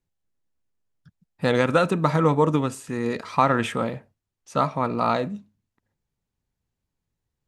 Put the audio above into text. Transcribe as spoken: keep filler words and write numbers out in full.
هي الغردقة بتبقى حلوة برضو بس حر شوية، صح ولا عادي؟